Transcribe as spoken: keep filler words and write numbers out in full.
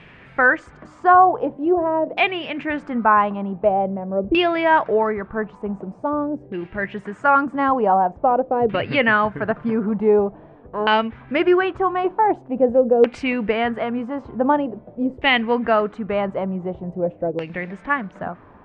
first. So if you have any interest in buying any band memorabilia, or you're purchasing some songs, who purchases songs now? We all have Spotify, but you know, for the few who do, um, maybe wait till May first, because it'll go to bands and musicians. The money you spend will go to bands and musicians who are struggling during this time, so